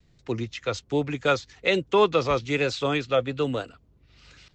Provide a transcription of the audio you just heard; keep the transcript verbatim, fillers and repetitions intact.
políticas públicas em todas as direções da vida humana.